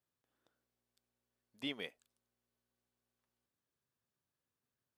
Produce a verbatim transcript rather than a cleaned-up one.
Dime.